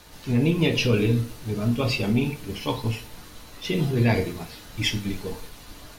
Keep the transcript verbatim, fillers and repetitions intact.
la Niña Chole levantó hacia mí los ojos llenos de lágrimas y suplicó: